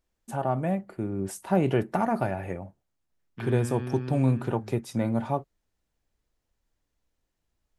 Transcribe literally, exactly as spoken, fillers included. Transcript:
사람의 그 스타일을 따라가야 해요. 그래서 보통은 음, 그렇게 진행을 하고